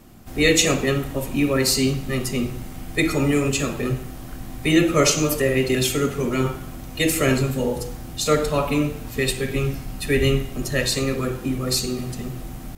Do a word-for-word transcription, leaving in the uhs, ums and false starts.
Be a champion of E Y C nineteen. Become your own champion. Be the person with the ideas for the program. Get friends involved. Start talking, Facebooking, tweeting and texting about E Y C nineteen.